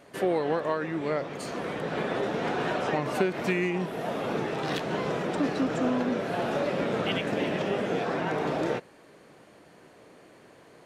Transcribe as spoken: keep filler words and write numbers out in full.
Four, where are you at? one fifty.